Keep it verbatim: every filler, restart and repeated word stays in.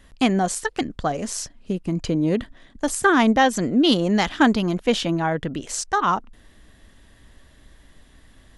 In the second place," he continued, "the sign doesn't mean that hunting and fishing are to be stopped.